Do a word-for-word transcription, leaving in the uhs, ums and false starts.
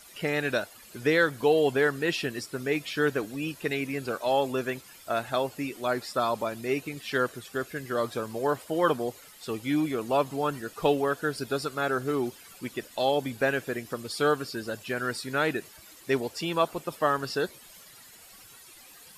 Canada. Their goal, their mission is to make sure that we Canadians are all living a healthy lifestyle by making sure prescription drugs are more affordable so you, your loved one, your co-workers, it doesn't matter who, we can all be benefiting from the services at Generous United. They will team up with the pharmacist